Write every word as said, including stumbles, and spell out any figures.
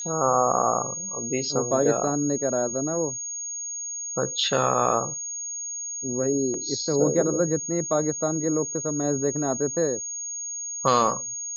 अच्छा, अभी वो समझा। पाकिस्तान ने कराया था ना वो। अच्छा। वही, इससे हो क्या सही रहा है। था, जितने पाकिस्तान के लोग थे सब मैच देखने आते थे। हाँ।